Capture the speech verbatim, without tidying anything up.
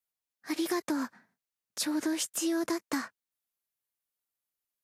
ありがとう。ちょうど必要だった。